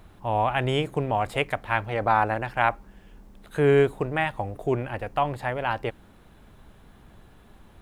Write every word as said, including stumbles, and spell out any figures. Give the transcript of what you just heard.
อ๋ออันนี้คุณหมอเช็คกับทางพยาบาลแล้วนะครับคือคุณแม่ของคุณอาจจะต้องใช้เวลาเตรียม